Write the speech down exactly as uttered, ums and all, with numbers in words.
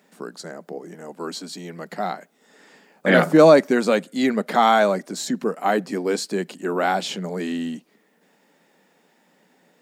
for example, you know, versus Ian MacKay. Like, yeah. I feel like there's like Ian MacKay, like the super idealistic, irrationally